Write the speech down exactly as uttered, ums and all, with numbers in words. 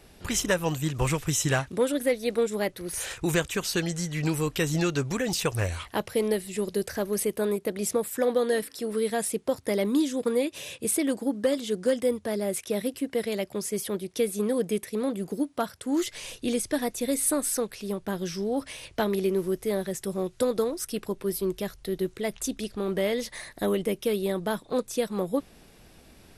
Priscilla Vandeville, bonjour Priscilla. Bonjour Xavier, bonjour à tous. Ouverture ce midi du nouveau casino de Boulogne-sur-Mer. Après neuf jours de travaux, c'est un établissement flambant neuf qui ouvrira ses portes à la mi-journée. Et c'est le groupe belge Golden Palace qui a récupéré la concession du casino au détriment du groupe Partouche. Il espère attirer cinq cents clients par jour. Parmi les nouveautés, un restaurant Tendance qui propose une carte de plats typiquement belge, un hall d'accueil et un bar entièrement reposé.